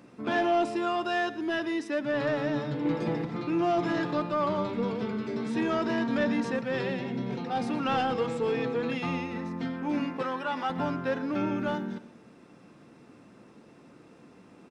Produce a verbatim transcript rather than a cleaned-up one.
Pero si Odette me dice ven, lo dejo todo. Si Odette me dice ven, a su lado soy feliz. Un programa con ternura